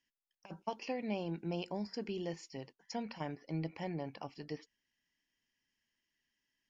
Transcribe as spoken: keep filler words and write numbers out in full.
A bottler name may also be listed, sometimes independent of the distillery.